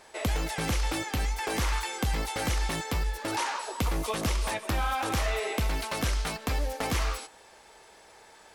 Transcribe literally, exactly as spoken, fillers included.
हमको तुमसे प्यार है।